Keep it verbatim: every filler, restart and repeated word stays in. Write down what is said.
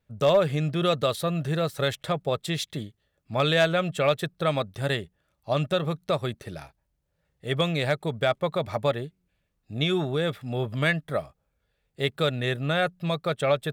ଦ ହିନ୍ଦୁର ଦଶନ୍ଧିର ଶ୍ରେଷ୍ଠ ପଚିଶଟି ମଲୟାଲମ ଚଳଚ୍ଚିତ୍ର ମଧ୍ୟରେ ଅନ୍ତର୍ଭୁକ୍ତ ହୋଇଥିଲା ଏବଂ ଏହାକୁ ବ୍ୟାପକ ଭାବରେ ନିଉ ୱେଭ୍ ମୁଭମେଣ୍ଟର ଏକ ନିର୍ଣ୍ଣୟାତ୍ମକ ଚଳଚ୍ଚିତ୍ର